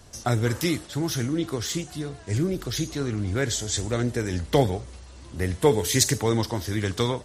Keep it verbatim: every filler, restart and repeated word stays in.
Advertir, somos el único sitio, el único sitio del universo, seguramente del todo, del todo, si es que podemos concebir el todo,